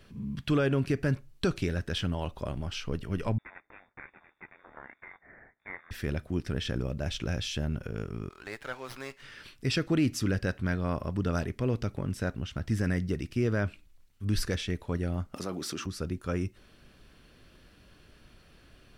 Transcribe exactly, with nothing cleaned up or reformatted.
tulajdonképpen tökéletesen alkalmas, hogy, hogy a féle kulturális előadást lehessen ö, létrehozni, és akkor így született meg a, a Budavári Palota koncert, most már tizenegyedik éve, büszkeség, hogy a, az augusztus huszadikai